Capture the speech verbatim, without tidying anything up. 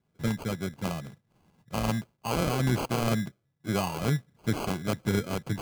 since at the time. Um, I understand now, like the uh,